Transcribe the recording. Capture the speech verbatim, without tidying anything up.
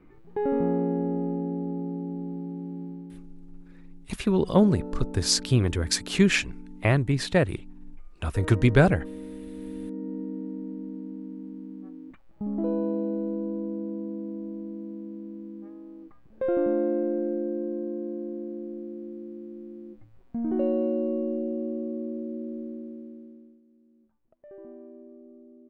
If you will only put this scheme into execution and be steady, nothing could be better.